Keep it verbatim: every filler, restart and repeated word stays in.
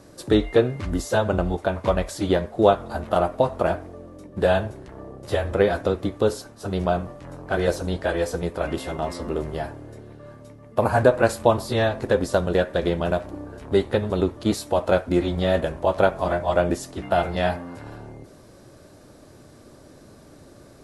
Bacon bisa menemukan koneksi yang kuat antara potret dan genre atau tipes seniman karya seni-karya seni tradisional sebelumnya. Terhadap responsnya, kita bisa melihat bagaimana Bacon melukis potret dirinya dan potret orang-orang di sekitarnya